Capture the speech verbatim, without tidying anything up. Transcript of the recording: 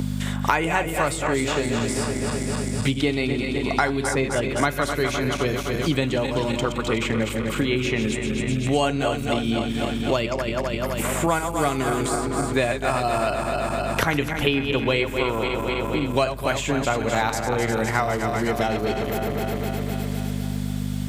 I had frustrations beginning, I would say, like, my frustrations with evangelical interpretation of creation is one of the, like, front runners that uh, kind of paved the way for what questions I would ask later and how I would reevaluate them.